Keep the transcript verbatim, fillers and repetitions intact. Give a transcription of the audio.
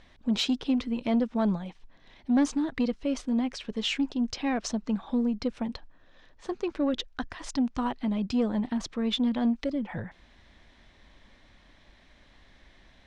When she came to the end of one life, it must not be to face the next with a shrinking terror of something wholly different, something for which accustomed thought and ideal and aspiration had unfitted her.